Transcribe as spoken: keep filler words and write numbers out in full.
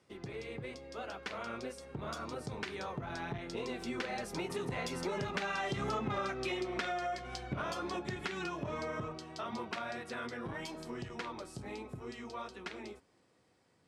Hey baby, but I promise mama's gonna be alright. And if you ask me to, daddy's gonna buy you a mockingbird. I'ma give you the world. I'ma buy a diamond ring for you. I'ma sing for you. I'll do anything.